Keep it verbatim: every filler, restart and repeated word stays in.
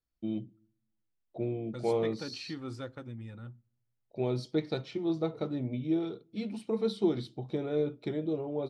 com, As com as, expectativas da academia, né? com as expectativas da academia e dos professores, porque, né, querendo ou não,